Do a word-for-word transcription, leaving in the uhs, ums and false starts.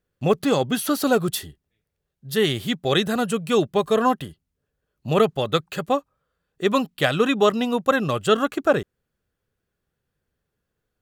ମୋତେ ଅବିଶ୍ୱାସ ଲାଗୁଛି ଯେ ଏହି ପରିଧାନଯୋଗ୍ୟ ଉପକରଣଟି ମୋର ପଦକ୍ଷେପ ଏବଂ କ୍ୟାଲୋରି ବର୍ନିଂ ଉପରେ ନଜର ରଖିପାରେ।